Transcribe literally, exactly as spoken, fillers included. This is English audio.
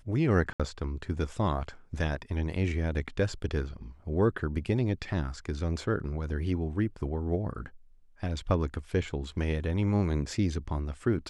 We are accustomed to the thought that in an Asiatic despotism, a worker beginning a task is uncertain whether he will reap the reward, as public officials may at any moment seize upon the fruits